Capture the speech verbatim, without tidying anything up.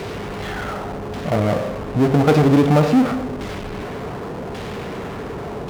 Если мы хотим выделить массив,